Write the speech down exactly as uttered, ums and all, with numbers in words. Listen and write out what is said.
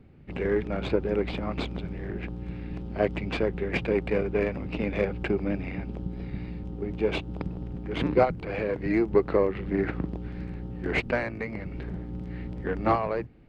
And I said, Alex Johnson's in here, acting Secretary of State the other day, and we can't have too many. And we just just got to have you because of your your standing and your knowledge.